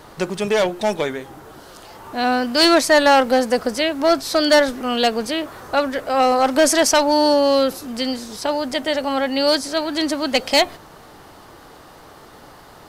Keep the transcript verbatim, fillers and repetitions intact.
देखुचंदी आ कोन कहबे दुई वर्ष अर्गस देखुचे बहुत सुंदर लगुचे अब अर्गस रे सब सब जते रकम न्यूज सब जिन सब देखे